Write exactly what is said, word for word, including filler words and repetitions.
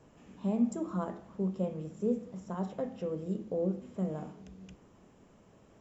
Hand to heart, who can resist such a jolly old fellow?